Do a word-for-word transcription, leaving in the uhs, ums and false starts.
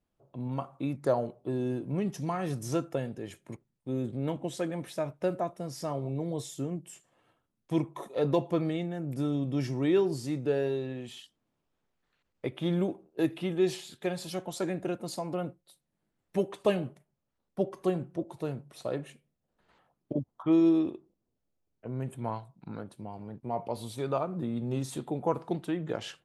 ma- e estão eh, muito mais desatentas, porque não conseguem prestar tanta atenção num assunto, porque a dopamina de- dos reels e das. Aquilo, aquilo as crianças só conseguem ter atenção durante pouco tempo, pouco tempo, pouco tempo, percebes? O que é muito mal, muito mal, muito mal para a sociedade, e nisso eu concordo contigo, acho